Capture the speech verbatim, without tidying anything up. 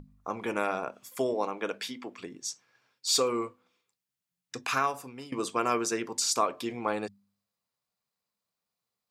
I'm going to fall and I'm going to people please. So the power for me was when I was able to start giving my inner